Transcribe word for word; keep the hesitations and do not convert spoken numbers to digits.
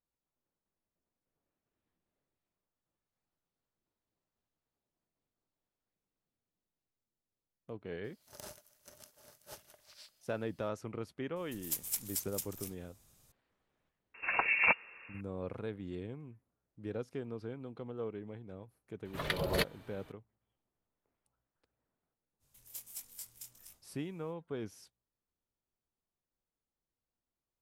Ok. O sea, necesitabas un respiro y viste la oportunidad. No, re bien. Vieras que, no sé, nunca me lo habría imaginado que te gustaba el teatro. Sí, no, pues